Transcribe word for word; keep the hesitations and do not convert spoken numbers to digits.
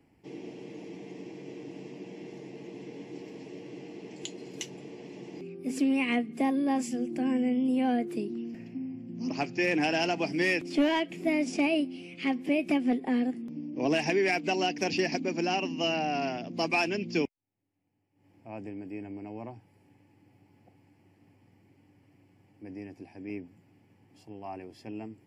اسمي عبد الله سلطان النيوتي. مرحبتين. هلا هلا ابو حميد. شو اكثر شيء حبيته في الارض؟ والله يا حبيبي عبد الله اكثر شيء احبه في الارض طبعا انتم. هذه المدينة المنورة، مدينة الحبيب صلى الله عليه وسلم.